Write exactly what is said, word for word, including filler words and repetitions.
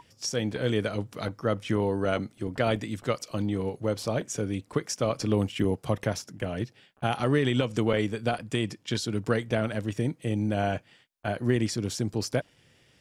Saying earlier that I, I grabbed your um, your guide that you've got on your website, so the quick start to launch your podcast guide. Uh, I really love the way that that did just sort of break down everything in uh, uh, really sort of simple steps.